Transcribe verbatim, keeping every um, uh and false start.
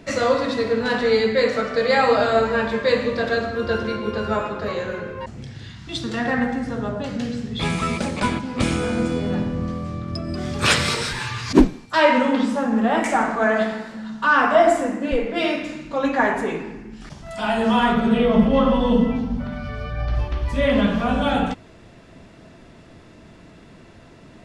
Сауточник значи пет факторијал, значи пет пута четири пута три пута два пута еден. Ништо, Драгане, ти за пет не се више. Ajde, Ruži, sad mi reci, ako je A deset, B pet, kolika je C? Ajde, majko, da imam formulu. C na kvadrat